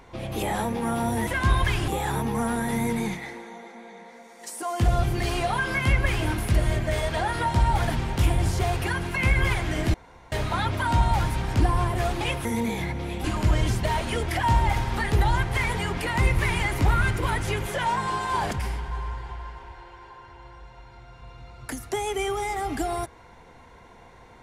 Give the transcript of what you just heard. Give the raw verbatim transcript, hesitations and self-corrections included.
Yeah, I'm running. Yeah, I'm running. So love me or leave me, I'm standing alone. Can't shake a feeling in my bones. Lie to me, you wish that you could, but nothing you gave me is worth what you took. Cause baby, when I'm gone